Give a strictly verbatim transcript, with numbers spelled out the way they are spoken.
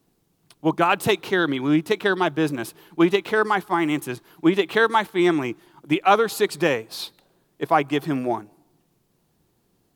Will God take care of me? Will he take care of my business? Will he take care of my finances? Will he take care of my family the other six days if I give him one?